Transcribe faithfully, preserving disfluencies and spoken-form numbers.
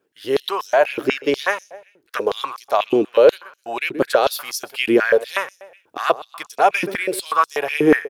یہ تو غیر حقیقی ہے۔ تمام کتابوں پر پورے پچاس فیصد کی رعایت ہے۔ آپ کتنا بہترین سودا دے رہے ہیں۔